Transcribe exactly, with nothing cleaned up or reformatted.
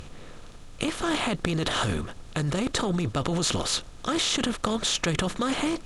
If I had been at home and they told me Bubba was lost, I should have gone straight off my head.